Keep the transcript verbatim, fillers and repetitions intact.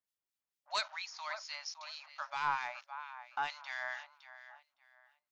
What resources do you provide under